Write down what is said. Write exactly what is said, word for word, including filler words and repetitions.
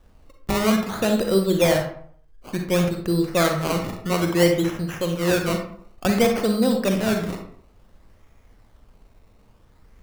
one percent over there. She pointed to the farmhouse, not a great distance from the river, and get some milk and eggs.